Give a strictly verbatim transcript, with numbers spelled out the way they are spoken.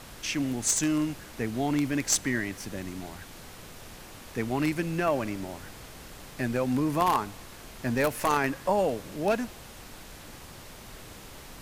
will soon, they won't even experience it anymore. They won't even know anymore. And they'll move on. And they'll find, oh, what?